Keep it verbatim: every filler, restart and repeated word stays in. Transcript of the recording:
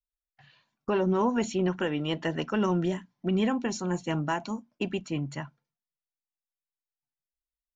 Con los nuevos vecinos provenientes de Colombia, vinieron personas de Ambato y Pichincha.